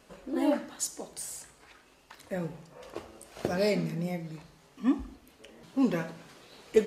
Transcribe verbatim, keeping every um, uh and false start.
My passports. Oh, Varenya nearly. Hmm? Unda, a